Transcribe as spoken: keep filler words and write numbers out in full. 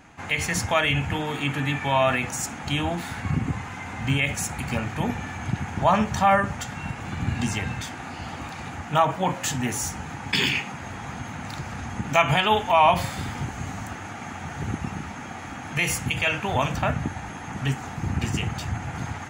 x square into e to the power x cube dx equal to one third digit. Now put this. The value of this equal to one third digit.